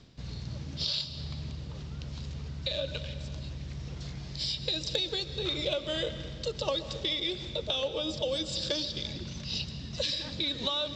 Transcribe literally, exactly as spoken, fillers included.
And his favorite thing ever to talk to me about was always fishing. He loved